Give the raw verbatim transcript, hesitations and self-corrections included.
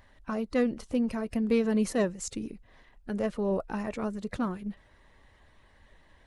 I don't think I can be of any service to you, and therefore I had rather decline."